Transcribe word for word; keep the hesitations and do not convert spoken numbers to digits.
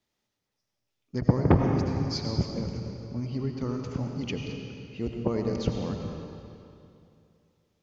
The boy promised himself that, when he returned from Egypt, he would buy that sword.